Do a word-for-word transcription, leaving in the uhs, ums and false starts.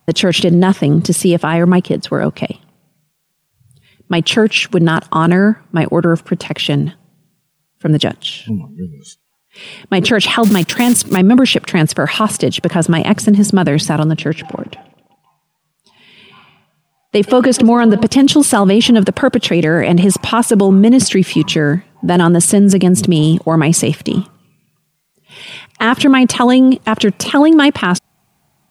The church did nothing to see if I or my kids were okay. My church would not honor my order of protection from the judge. Oh my goodness. My church held my trans- my membership transfer hostage because my ex and his mother sat on the church board. They focused more on the potential salvation of the perpetrator and his possible ministry future than on the sins against me or my safety. After my telling, after telling my pastor